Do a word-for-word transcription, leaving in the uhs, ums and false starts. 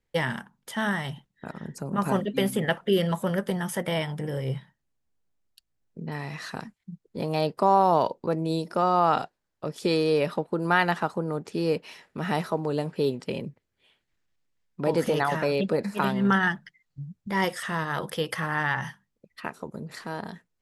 อย่าใช่สองสองบางคนก็เป็นพันปีศิลปินบางคนก็เป็นนักแสดงไปเลยได้ค่ะยังไงก็วันนี้ก็โอเคขอบคุณมากนะคะคุณนุชที่มาให้ข้อมูลเรื่องเพลงเจนไว้เดี๋ยวโอเคค่ะเจนเอาไปไม่ไม่ได้เปิดฟังมากได้ค่ะโอเคค่ะค่ะขอบคุณค่ะ